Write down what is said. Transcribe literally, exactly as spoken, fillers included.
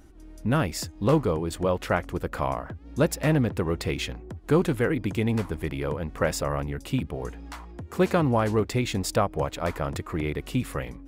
Nice, logo is well tracked with a car. Let's animate the rotation. Go to very beginning of the video and press R on your keyboard. Click on Y rotation stopwatch icon to create a keyframe.